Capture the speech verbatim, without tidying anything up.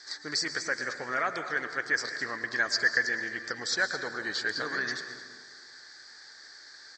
Заместитель председателя Верховной Рады Украины, профессор Киево-Могилянской академии Виктор Мусяка. Добрый вечер, Виктор. Добрый вечер.